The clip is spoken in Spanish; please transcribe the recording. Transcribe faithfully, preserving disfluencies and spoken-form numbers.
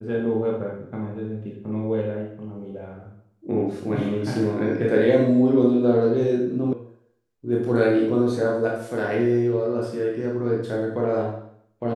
Ese lujo de prácticamente sentir que uno vuela ahí con la mirada. Uf, buenísimo. Eh, Qué Estaría rico. muy bueno, la verdad que no, de por ahí cuando sea Black Friday o algo así hay que aprovechar para, para